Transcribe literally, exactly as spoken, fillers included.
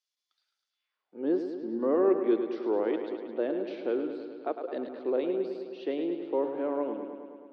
Miss Murgatroyd then shows up and claims Jane for her own.